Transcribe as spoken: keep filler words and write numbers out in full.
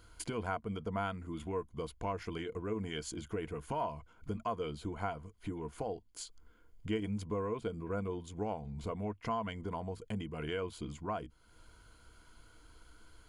still happen that the man whose work thus partially erroneous is greater far than others who have fewer faults. Gainsborough's and Reynolds' wrongs are more charming than almost anybody else's right.